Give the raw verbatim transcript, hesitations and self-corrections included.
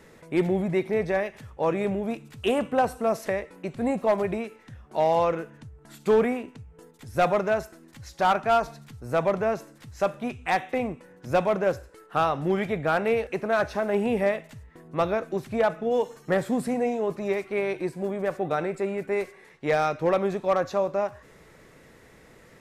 ये मूवी देखने जाएं। और ये मूवी ए प्लस प्लस है, इतनी कॉमेडी और स्टोरी जबरदस्त, स्टारकास्ट जबरदस्त, सबकी एक्टिंग जबरदस्त। हाँ, मूवी के गाने इतना अच्छा नहीं है, मगर उसकी आपको महसूस ही नहीं होती है कि इस मूवी में आपको गाने चाहिए थे या थोड़ा म्यूजिक और अच्छा होता।